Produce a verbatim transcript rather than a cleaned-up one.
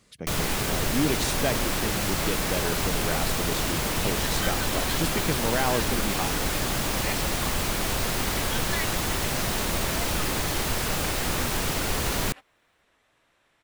You would expect that things would get better for Nebraska this week post Scott Frost, just because morale is going to be high.